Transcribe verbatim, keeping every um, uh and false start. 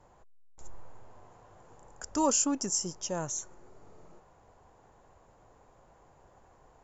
кто шутит сейчас